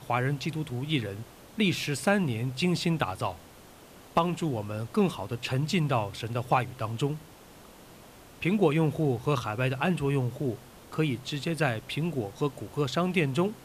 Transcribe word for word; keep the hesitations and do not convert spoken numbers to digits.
华人基督徒一人历时三年精心打造，帮助我们更好地沉浸到神的话语当中。苹果用户和海外的安卓用户可以直接在苹果和谷歌商店中